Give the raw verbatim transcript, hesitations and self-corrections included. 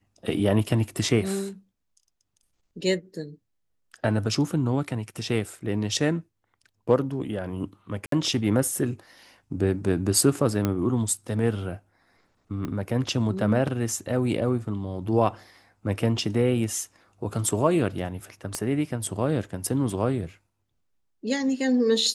يعني كان اكتشاف. مم. جدا. انا بشوف ان هو كان اكتشاف، لان هشام برضو يعني ما كانش بيمثل ب ب بصفة زي ما بيقولوا مستمرة. م- ما كانش مم. متمرس قوي قوي في الموضوع، ما كانش دايس. هو كان صغير يعني، في التمثيلية دي كان صغير، كان سنه صغير. يعني كان مش